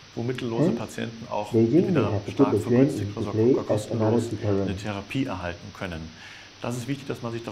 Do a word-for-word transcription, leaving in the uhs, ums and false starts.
wo mittellose Patienten auch wieder stark vergünstigt, also kostenlos eine Therapie erhalten können. Das ist wichtig, dass man sich